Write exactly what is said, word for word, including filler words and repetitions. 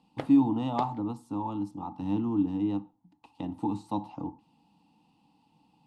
في أغنية واحدة بس هو اللي سمعتها له، اللي هي كان فوق السطح